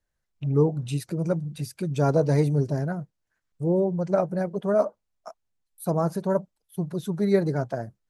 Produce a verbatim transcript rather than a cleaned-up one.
लोग जिसके मतलब जिसके ज्यादा दहेज मिलता है ना, वो मतलब अपने आप को थोड़ा अ, समाज से थोड़ा सुपर सुपीरियर दिखाता है।